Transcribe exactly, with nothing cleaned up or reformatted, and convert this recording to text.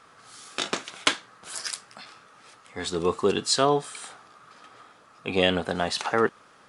Here's the booklet itself, again with a nice pirate